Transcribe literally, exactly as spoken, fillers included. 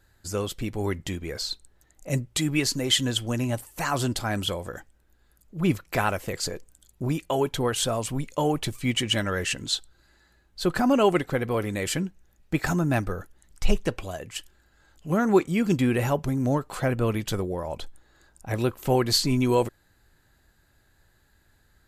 Those people were dubious. And Dubious Nation is winning a thousand times over. We've got to fix it. We owe it to ourselves. We owe it to future generations. So come on over to Credibility Nation. Become a member. Take the pledge. Learn what you can do to help bring more credibility to the world. I look forward to seeing you over